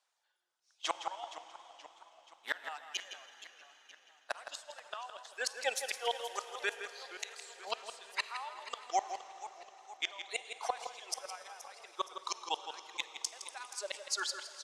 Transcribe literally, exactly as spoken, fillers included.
You're wrong. You're not it. And I just want to acknowledge this can feel a little bit exclusive. How in the world, you know, any questions that I ask, I can go to Google, I can get ten thousand answers.